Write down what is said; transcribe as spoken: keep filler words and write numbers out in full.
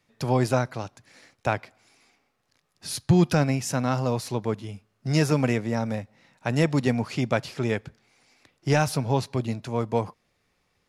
tvoj základ. Tak spútaný sa náhle oslobodí, nezomrie v jame a nebude mu chýbať chlieb. Ja som Hospodin tvoj Boh.